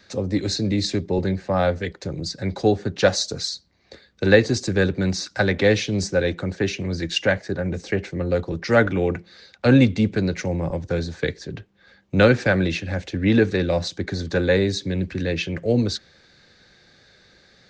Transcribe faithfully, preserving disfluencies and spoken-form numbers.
of the Usindisu Building Fire victims and call for justice. The latest developments, allegations that a confession was extracted under threat from a local drug lord, only deepen the trauma of those affected. No family should have to relive their loss because of delays, manipulation, or mis-